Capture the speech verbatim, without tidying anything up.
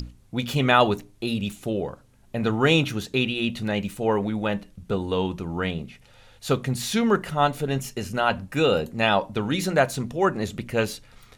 we came out with eighty-four. And the range was eighty-eight to ninety-four, and we went below the range. So consumer confidence is not good. Now, the reason that's important is because